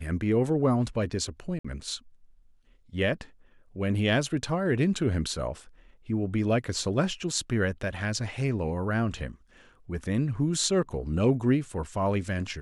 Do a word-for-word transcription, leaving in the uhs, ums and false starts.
and be overwhelmed by disappointments. Yet, when he has retired into himself, he will be like a celestial spirit that has a halo around him, within whose circle no grief or folly ventures.